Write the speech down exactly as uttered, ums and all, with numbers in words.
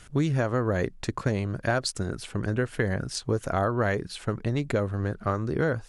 We have a right to claim abstinence from interference with our rights from any government on the earth.